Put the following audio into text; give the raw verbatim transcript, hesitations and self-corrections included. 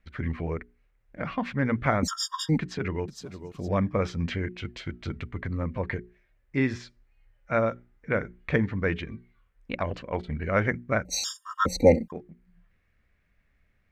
putting forward a half a million pounds, considerable, considerable for one person to to to to, to book in their own pocket, is uh, you know came from Beijing. Yeah. Ultimately, I think that's that's